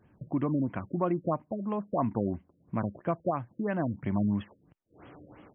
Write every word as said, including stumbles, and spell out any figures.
U Dominika Kubalíka padlo Sampou. Marek Kavka, C N N Prima News.